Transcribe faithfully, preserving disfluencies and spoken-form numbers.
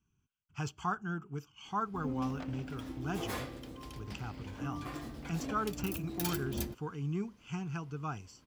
has partnered with hardware wallet maker Ledger, with a capital L, and started taking orders for a new handheld device